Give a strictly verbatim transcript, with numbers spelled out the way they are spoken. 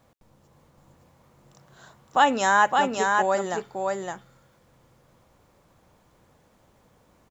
понятно, понятно, прикольно